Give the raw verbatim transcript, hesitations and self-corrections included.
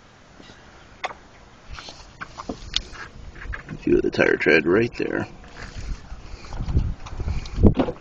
A few of the tire tread right there.